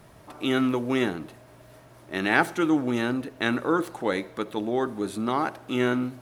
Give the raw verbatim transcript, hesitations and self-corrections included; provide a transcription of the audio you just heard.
in the wind, and after the wind an earthquake, but the Lord was not in